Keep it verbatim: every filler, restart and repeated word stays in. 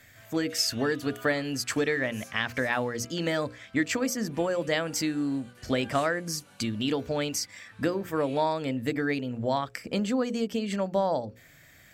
Netflix, Words with Friends, Twitter, and After Hours email, your choices boil down to play cards, do needlepoint, go for a long, invigorating walk, enjoy the occasional ball.